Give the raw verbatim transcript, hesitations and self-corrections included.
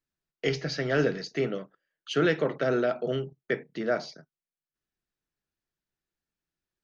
Esta señal de destino suele cortarla un peptidasa.